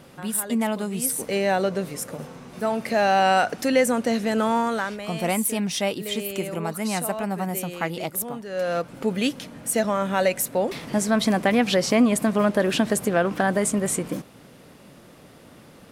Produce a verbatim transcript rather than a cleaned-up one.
i na lodowisku. Konferencje, msze i wszystkie zgromadzenia zaplanowane są w hali Expo. Nazywam się Natalia Wrzesień, jestem wolontariuszem festiwalu Paradise in the City.